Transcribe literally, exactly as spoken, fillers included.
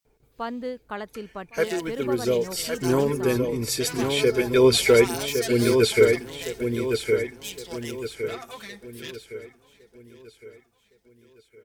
பந்து களத்தில் பட்டு பெறுபவரை நோக்கி